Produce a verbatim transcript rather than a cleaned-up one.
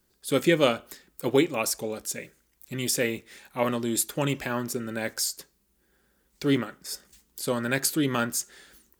So if you have a, a weight loss goal, let's say, and you say, I want to lose twenty pounds in the next three months. So in the next three months,